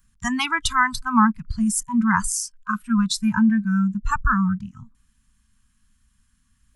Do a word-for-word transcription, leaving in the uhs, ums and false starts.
Then they return to the marketplace and dress, after which they undergo the pepper ordeal.